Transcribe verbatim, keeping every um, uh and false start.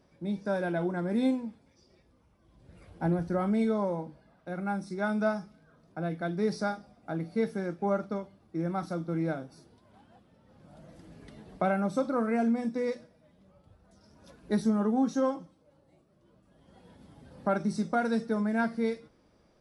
mixta de la Laguna Merín, a nuestro amigo Hernán Siganda, a la alcaldesa, al jefe de puerto y demás autoridades. Para nosotros realmente es un orgullo participar de este homenaje